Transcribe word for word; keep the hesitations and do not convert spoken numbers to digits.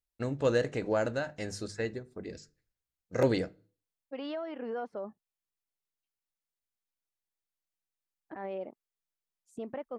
Un poder que guarda en su sello furioso. Rubio. Frío y ruidoso. A ver, siempre con